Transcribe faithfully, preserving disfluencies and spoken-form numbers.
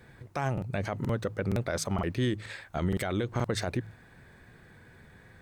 ตั้งนะครับไม่ว่าจะเป็นตั้งแต่สมัยที่มีการเลือกพรรคประชาธิ